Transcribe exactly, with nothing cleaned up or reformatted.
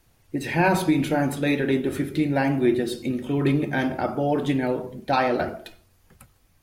It has been translated into fifteen languages including an Aboriginal dialect.